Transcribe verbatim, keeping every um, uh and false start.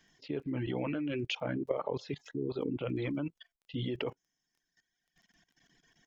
Millionen in scheinbar aussichtslose Unternehmen, die jedoch